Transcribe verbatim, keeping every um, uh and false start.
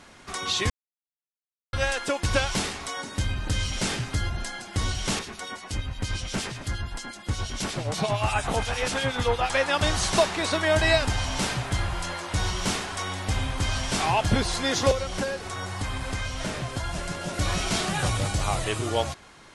Det tok det. Og så kommer en rull, og det er Benjamin Stokke som gjør det igjen. Ja, plutselig slår den til. Herlig Boan.